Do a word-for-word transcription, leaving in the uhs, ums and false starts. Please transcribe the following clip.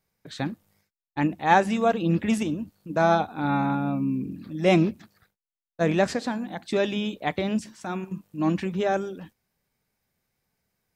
and as you are increasing the um, length, the relaxation actually attains some non-trivial